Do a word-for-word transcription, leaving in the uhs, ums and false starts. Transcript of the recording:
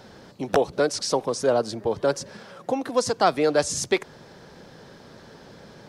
importantes, que são considerados importantes. Como que você está vendo essa expectativa?